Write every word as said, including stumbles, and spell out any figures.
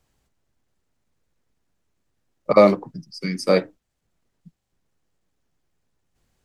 اه انا كنت ساينس.